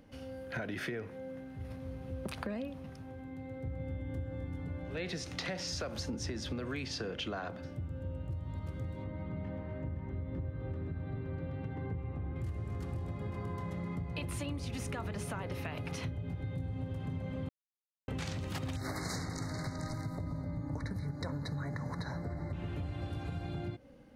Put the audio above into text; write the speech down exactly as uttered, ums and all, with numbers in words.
How do you feel? Great. Latest test substances from the research lab. It seems you discovered a side effect. What have you done to my daughter?